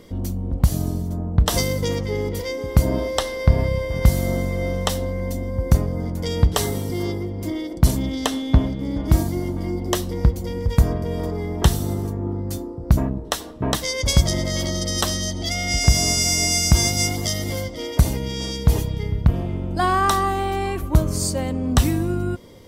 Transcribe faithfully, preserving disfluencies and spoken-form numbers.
Life will send you